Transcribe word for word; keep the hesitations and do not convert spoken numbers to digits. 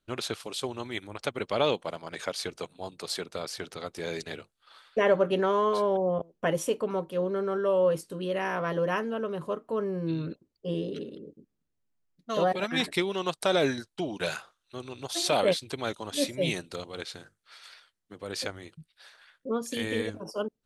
no se esforzó uno mismo, no está preparado para manejar ciertos montos, cierta, cierta cantidad de dinero. Claro, porque Sí. no parece como que uno no lo estuviera valorando a lo mejor con Mm. eh, No, toda para mí es la... que uno no está a la altura, no, no, no Puede sabe, ser, es un tema de puede ser. conocimiento, me parece, me parece a mí. No, sí, tienes Eh, razón.